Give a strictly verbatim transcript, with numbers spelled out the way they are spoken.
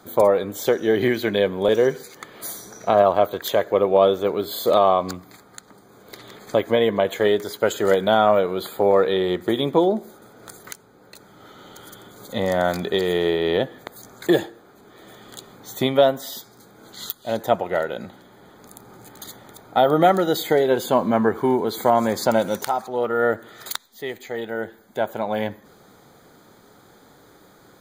For insert your username later. I'll have to check what it was. It was, um, like many of my trades, especially right now, it was for a breeding pool and a yeah, steam vents and a temple garden. I remember this trade, I just don't remember who it was from. They sent it in a top loader, safe trader, definitely.